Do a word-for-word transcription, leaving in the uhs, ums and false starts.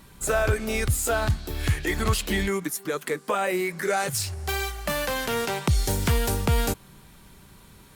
Зарнится, игрушки любит с плеткой поиграть.